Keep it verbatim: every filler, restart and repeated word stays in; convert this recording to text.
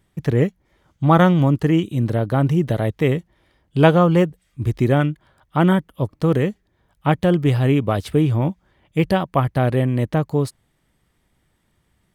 ᱨᱮ ᱢᱟᱨᱟᱝ ᱢᱚᱱᱛᱨᱤ ᱤᱱᱫᱤᱨᱟ ᱜᱟᱱᱫᱷᱤ ᱫᱟᱨᱟᱭᱛᱮ ᱞᱟᱜᱟᱣ ᱞᱮᱫ ᱵᱷᱤᱛᱤᱨᱟᱱ ᱟᱱᱟᱴ ᱚᱠᱛᱚᱨᱮ ᱚᱴᱚᱞ ᱵᱤᱦᱟᱨᱤ ᱵᱟᱡᱯᱮᱭᱤ ᱦᱚᱸ ᱮᱴᱟᱜ ᱯᱟᱦᱴᱟ ᱨᱮᱱ ᱱᱮᱛᱟ ᱠᱚ